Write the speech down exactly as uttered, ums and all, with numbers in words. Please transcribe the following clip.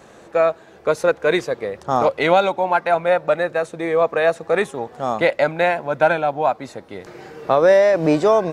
કસરત કરી શકે. તો એવા લોકો માટે અમે બને ત્યાં સુધી એવા પ્રયાસો કરીશું કે એમને વધારે લાભો આપી શકીએ. હવે બીજો